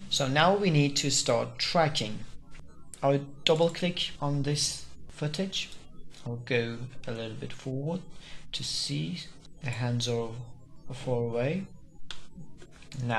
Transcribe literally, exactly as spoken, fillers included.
So now we need to start tracking. I'll double click on this footage. I'll go a little bit forward to see the hands are far away. Now